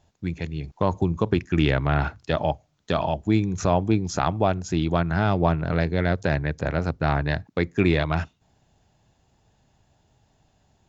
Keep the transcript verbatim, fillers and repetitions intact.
วิ่งแค่นี้เองก็คุณก็ไปเกลี่ยมาจะออกจะออกวิ่งซ้อมวิ่งสามวันสี่วันห้าวันอะไรก็แล้วแต่ในแต่ละสัปดาห์เนี่ยไปเกลี่ยมา